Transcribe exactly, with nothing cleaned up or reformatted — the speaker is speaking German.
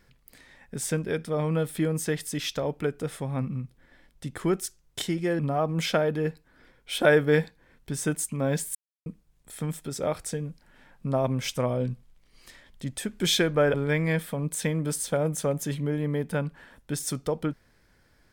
Es sind etwa hundertvierundsechzig Staubblätter vorhanden. Die Kurzkegelnarbenscheibe Scheibe besitzt meist fünf bis achtzehn Narbenstrahlen. Die typische bei der Länge von zehn bis zweiundzwanzig Millimeter bis zu doppelt